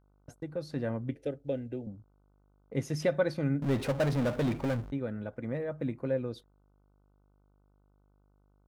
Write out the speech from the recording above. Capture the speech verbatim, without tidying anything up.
Fantásticos se llama Victor Von Doom. Ese sí apareció, en- de hecho apareció en la película antigua, en la primera película de los